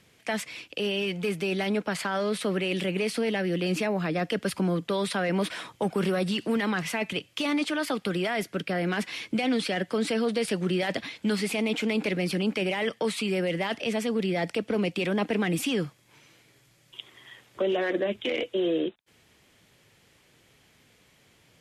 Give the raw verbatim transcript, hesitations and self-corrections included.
Eh, desde el año pasado sobre el regreso de la violencia a Bojayá, que pues como todos sabemos ocurrió allí una masacre. ¿Qué han hecho las autoridades? Porque además de anunciar consejos de seguridad, no sé si han hecho una intervención integral o si de verdad esa seguridad que prometieron ha permanecido. Pues la verdad es que eh,